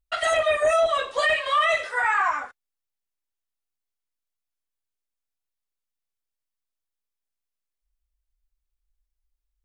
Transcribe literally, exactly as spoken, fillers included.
Get out of my room! I'm playing Minecraft!